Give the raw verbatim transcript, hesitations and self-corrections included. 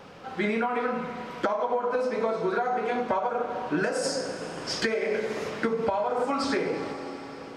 We need not even talk about this because Gujarat became powerless state to powerful state.